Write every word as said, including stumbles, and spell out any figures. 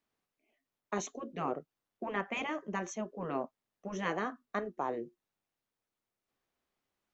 Escut d'or, una pera del seu color, posada en pal.